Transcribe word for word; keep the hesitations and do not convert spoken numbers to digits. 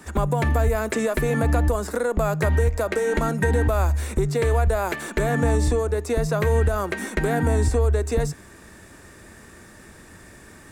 My bumper yanti ya fi make a ton skrba kabe kabe man dedeba. Iche wada, bear men so the tears I hold on. Bear men so the tears.